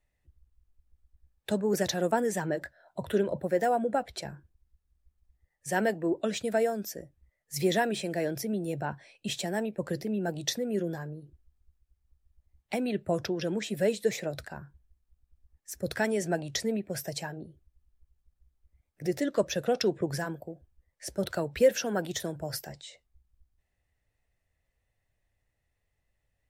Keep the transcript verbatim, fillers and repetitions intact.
To był zaczarowany zamek, o którym opowiadała mu babcia. Zamek był olśniewający, z wieżami sięgającymi nieba i ścianami pokrytymi magicznymi runami. Emil poczuł, że musi wejść do środka. Spotkanie z magicznymi postaciami. Gdy tylko przekroczył próg zamku, spotkał pierwszą magiczną postać.